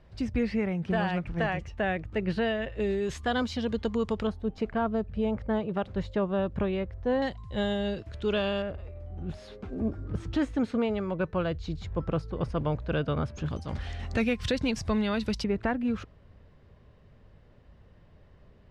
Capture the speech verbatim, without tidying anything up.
Ci z pierwszej ręki, tak, można powiedzieć. Tak, tak. Także y, staram się, żeby to były po prostu ciekawe, piękne i wartościowe projekty, y, które z, z czystym sumieniem mogę polecić po prostu osobom, które do nas przychodzą. Tak jak wcześniej wspomniałaś, właściwie targi już